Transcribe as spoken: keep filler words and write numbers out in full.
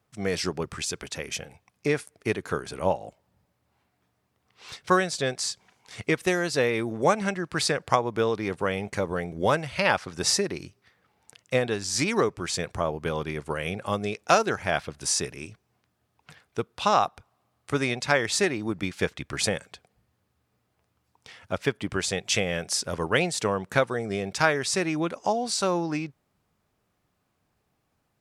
measurable precipitation, if it occurs at all. For instance, if there is a one hundred percent probability of rain covering one half of the city and a zero percent probability of rain on the other half of the city, the pop for the entire city would be fifty percent. A fifty percent chance of a rainstorm covering the entire city would also lead